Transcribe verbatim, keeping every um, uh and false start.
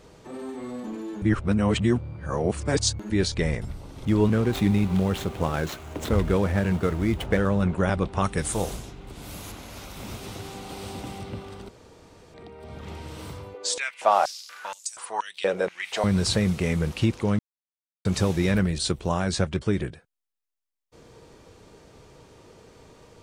This game. You will notice you need more supplies, so go ahead and go to each barrel and grab a pocket full. Step five. Alt four again, then rejoin the same game and keep going until the enemy's supplies have depleted.